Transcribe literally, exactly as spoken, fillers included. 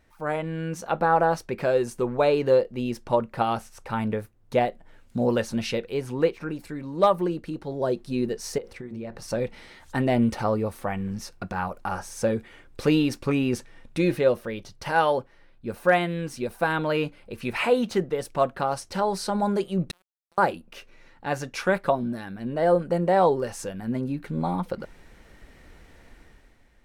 friends about us, because the way that these podcasts kind of get more listenership is literally through lovely people like you that sit through the episode and then tell your friends about us. So please, please do feel free to tell your friends, your family. If you've hated this podcast, tell someone that you don't like as a trick on them, and they'll then they'll listen, and then you can laugh at them.